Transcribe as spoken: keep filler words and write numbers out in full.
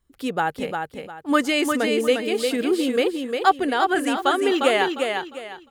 کی بات ہے، مجھے اس مہینے کے شروع ہی میں اپنا وظیفہ مل گیا۔